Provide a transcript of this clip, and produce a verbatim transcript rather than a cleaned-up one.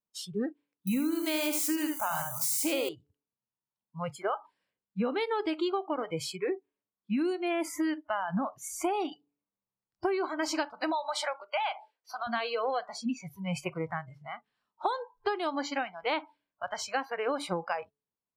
知る有名スーパーの誠意。もう一度、嫁の出来心で知る有名スーパーの誠意という話がとても面白くて、その内容を私に説明してくれたんですね。本当に面白いので、私がそれを紹介